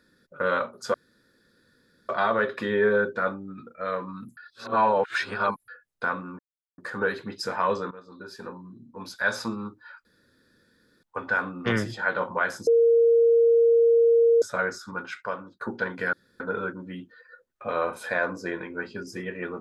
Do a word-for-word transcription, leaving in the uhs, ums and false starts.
äh, zur Arbeit gehe, dann ähm, auf Ski habe, dann kümmere ich mich zu Hause immer so ein bisschen um, ums Essen und dann mhm. nutze ich halt auch meistens des Tages zum Entspannen. Ich gucke dann gerne irgendwie äh, Fernsehen, irgendwelche Serien